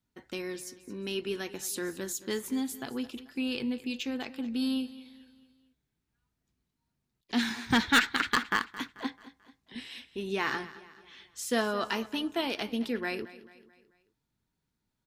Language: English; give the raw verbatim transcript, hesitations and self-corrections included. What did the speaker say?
there's maybe like a service business that we could create in the future that could be yeah. So I think that I think you're right.